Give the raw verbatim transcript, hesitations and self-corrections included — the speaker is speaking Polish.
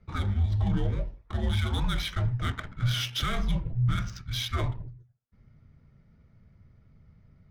temu z górą koło Zielonych Świątek sczezł bez śladu.